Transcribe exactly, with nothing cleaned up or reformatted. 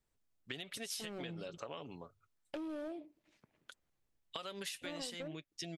Benimkini çekmediler, Hmm. tamam mı? Ee, Aramış ne beni şey oldu? Muhittin